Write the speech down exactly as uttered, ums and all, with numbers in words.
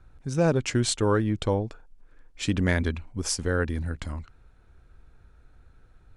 "Is that a true story you told?" she demanded with severity in her tone.